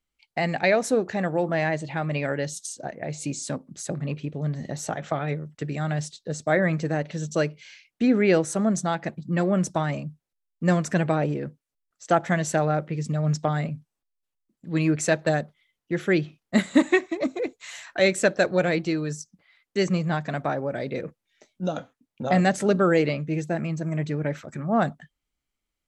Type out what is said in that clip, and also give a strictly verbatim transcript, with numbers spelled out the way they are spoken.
And I also kind of roll my eyes at how many artists I, I see so, so many people in sci-fi, or to be honest, aspiring to that. Cause it's like, be real. Someone's not going to, no one's buying. No one's going to buy you. Stop trying to sell out because no one's buying. When you accept that, you're free. I accept that what I do is Disney's not going to buy what I do. No, no. And that's liberating because that means I'm going to do what I fucking want.